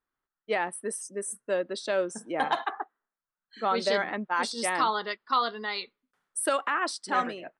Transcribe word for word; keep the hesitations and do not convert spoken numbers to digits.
Yes, this this the the show's yeah gone we there should, and back. We should just again. call it a call it a night. So Ash, tell Never me, go.